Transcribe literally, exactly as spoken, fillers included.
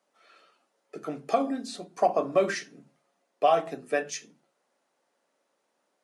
The components of proper motion by convention.